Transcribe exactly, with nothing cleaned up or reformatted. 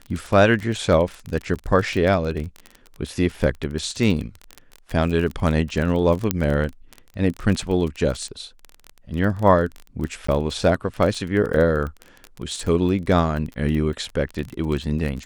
You flattered yourself that your partiality was the effect of esteem, founded upon a general love of merit and a principle of justice, and your heart, which felt the sacrifice of your error, was totally gone ere you expected it was in danger.